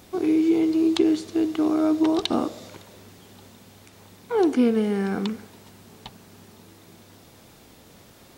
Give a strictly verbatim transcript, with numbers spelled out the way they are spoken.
Isn't he just adorable? Oh, look at him.